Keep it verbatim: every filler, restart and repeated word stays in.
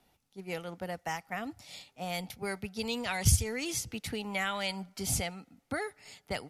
give you a little bit of background. And we're beginning our series between now and December that